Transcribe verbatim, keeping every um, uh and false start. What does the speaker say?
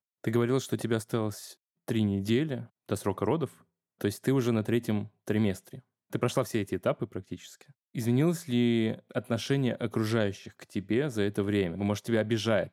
Ты говорил, что тебе осталось три недели до срока родов, то есть ты уже на третьем триместре. Ты прошла все эти этапы практически. Изменилось ли отношение окружающих к тебе за это время? Может, тебя обижает